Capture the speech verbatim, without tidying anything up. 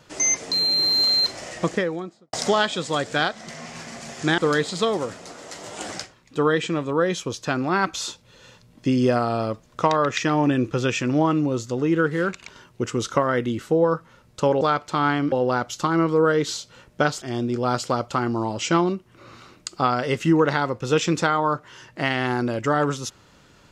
Okay, once it splashes like that, now the race is over. Duration of the race was ten laps. The uh, car shown in position one was the leader here, which was car I D four. Total lap time, all laps time of the race, best and the last lap time are all shown. Uh, if you were to have a position tower and a driver's